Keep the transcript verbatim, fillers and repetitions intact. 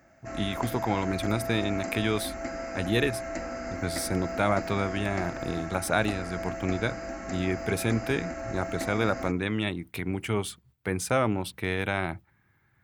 Y justo como lo mencionaste en aquellos ayeres, pues se notaba todavía eh, las áreas de oportunidad. Y presente, a pesar de la pandemia y que muchos pensábamos que era